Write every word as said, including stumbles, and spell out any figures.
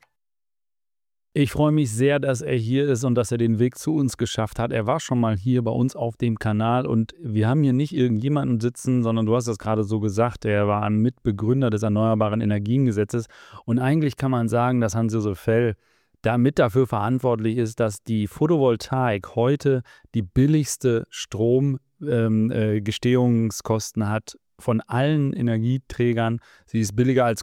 Ich freue mich sehr, dass er hier ist und dass er den Weg zu uns geschafft hat. Er war schon mal hier bei uns auf dem Kanal und wir haben hier nicht irgendjemanden sitzen, sondern du hast das gerade so gesagt, er war ein Mitbegründer des Erneuerbaren Energiengesetzes und eigentlich kann man sagen, dass Hans-Josef Fell damit dafür verantwortlich ist, dass die Photovoltaik heute die billigste Stromgestehungskosten ähm, äh, hat von allen Energieträgern. Sie ist billiger als